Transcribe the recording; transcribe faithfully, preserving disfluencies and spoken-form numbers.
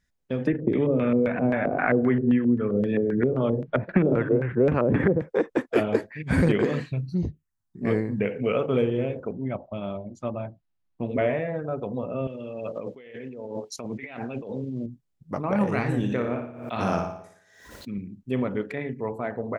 Giao tiếp kiểu uh, I, I win you rồi rứa thôi. rứa, rứa thôi. À, kiểu ừ. đợt bữa tôi đi á, cũng gặp uh, sao ta con bé nó cũng ở ở quê, nó vô xong tiếng Anh nó cũng Bập nói không ra gì cho á. À. À. Ừ. Nhưng mà được cái profile con bé